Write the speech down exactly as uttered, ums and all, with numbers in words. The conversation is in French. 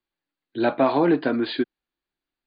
La parole est à Monsieur